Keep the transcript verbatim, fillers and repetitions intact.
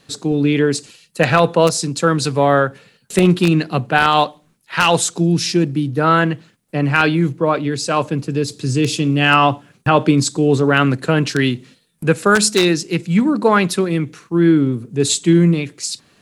school leaders to help us in terms of our thinking about how school should be done and how you've brought yourself into this position now, helping schools around the country. The first is, if you were going to improve the student experience